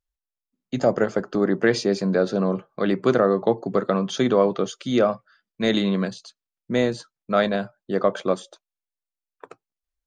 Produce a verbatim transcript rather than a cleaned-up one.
Idaprefektuuri pressiesindaja sõnul oli põdraga kokku põrganud sõiduautos Kia neli inimest - mees, naine ja kaks last.